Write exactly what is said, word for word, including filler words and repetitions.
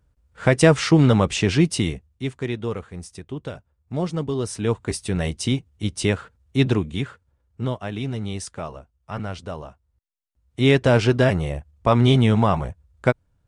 Хотя в шумном общежитии и в коридорах института можно было с легкостью найти и тех, и других, но Алина не искала, она ждала. И это ожидание, по мнению мамы, как